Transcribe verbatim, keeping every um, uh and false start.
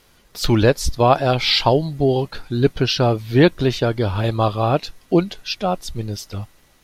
Zuletzt war er schaumburg-lippischer Wirklicher Geheimer Rat und Staatsminister.